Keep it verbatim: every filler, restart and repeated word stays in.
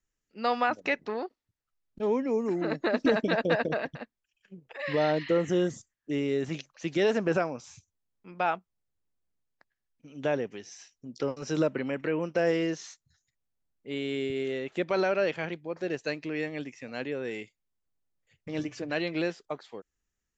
No más que tú. No, no, no. Va, entonces, eh, si, si quieres empezamos. Va. Dale, pues. Entonces, la primera pregunta es, eh, ¿qué palabra de Harry Potter está incluida en el diccionario de, en el diccionario inglés Oxford?